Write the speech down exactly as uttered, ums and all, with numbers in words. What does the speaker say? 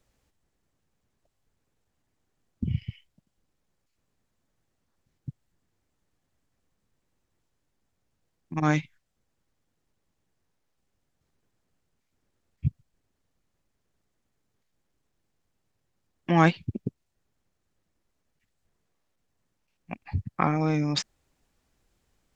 Ouais. Ouais. Ah ouais,